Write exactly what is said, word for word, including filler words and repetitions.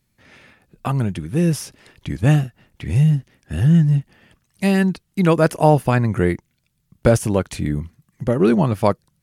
I'm going to do this, do that, do that. And, you know, that's all fine and great. Best of luck to you. But I really want to talk,